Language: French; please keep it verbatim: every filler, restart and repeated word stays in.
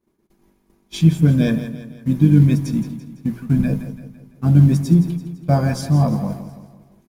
Chiffonnet, puis deux domestiques, puis Prunette, un domestique paraissant à droite.